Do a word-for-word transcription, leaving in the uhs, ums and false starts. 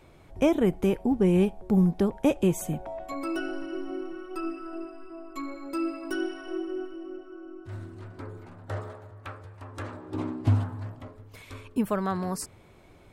r t v e punto e s. Informamos